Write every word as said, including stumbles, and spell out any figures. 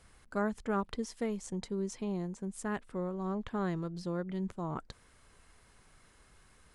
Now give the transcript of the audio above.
Garth dropped his face into his hands and sat for a long time absorbed in thought.